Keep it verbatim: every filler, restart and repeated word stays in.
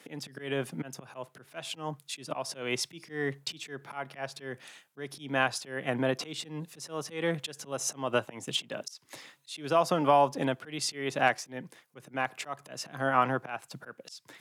integrative mental health professional. She's also a speaker, teacher, podcaster, Reiki master, and meditation facilitator, just to list some of the things that she does. She was also involved in a pretty serious accident with a Mack truck that set her on her path to purpose.